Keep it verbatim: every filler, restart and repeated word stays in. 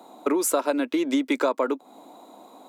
ರು ಸಹ ನಟಿ ದೀಪಿಕಾ ಪಡುಕೋಣೆ